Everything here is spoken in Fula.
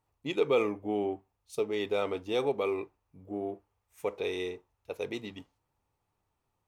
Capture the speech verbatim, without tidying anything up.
ɗiɗaɓal goo so ɓeydama jeegoɓal goo fota e tataɓe ɗiɗi.